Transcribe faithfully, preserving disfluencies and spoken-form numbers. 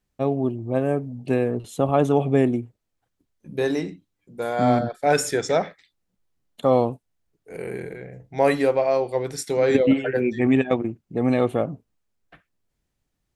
أول بلد آه، الصراحة عايز أروح بالي. بالي ده مم. في آسيا صح؟ اه. آه، مية بقى وغابات استوائية دي والحاجات دي. جميلة أوي، جميلة أوي فعلا.